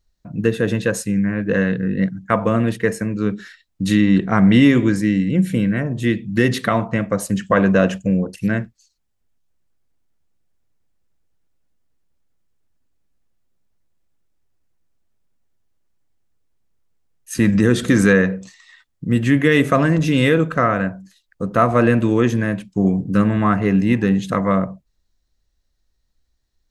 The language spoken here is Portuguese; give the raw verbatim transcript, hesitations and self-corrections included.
deixa a gente assim, né? É, é, acabando esquecendo de amigos e, enfim, né? De dedicar um tempo assim de qualidade com o outro, né? Se Deus quiser. Me diga aí, falando em dinheiro, cara, eu tava lendo hoje, né? Tipo, dando uma relida, a gente tava